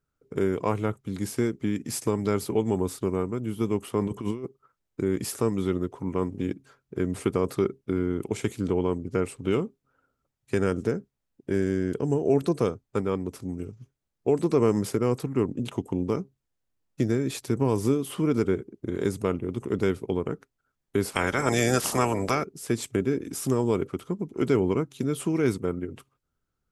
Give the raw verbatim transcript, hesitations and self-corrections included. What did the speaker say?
e, ahlak bilgisi bir İslam dersi olmamasına rağmen yüzde doksan dokuzu e, İslam üzerine kurulan bir e, müfredatı e, o şekilde olan bir ders oluyor genelde. E, ama orada da hani anlatılmıyor. Orada da ben mesela hatırlıyorum ilkokulda yine işte bazı sureleri e, ezberliyorduk ödev olarak vesaire. Hani yine sınavında seçmeli sınavlar yapıyorduk ama ödev olarak yine sure ezberliyorduk.